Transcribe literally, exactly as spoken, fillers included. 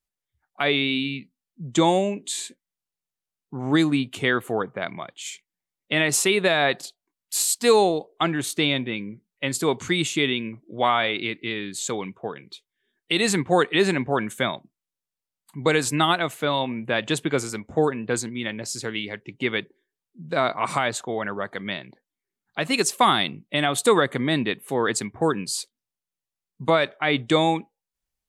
I don't really care for it that much. And I say that still understanding and still appreciating why it is so important. It is important. It is an important film. But it's not a film that just because it's important doesn't mean I necessarily have to give it the, a high score and a recommend. I think it's fine, and I'll still recommend it for its importance. But I don't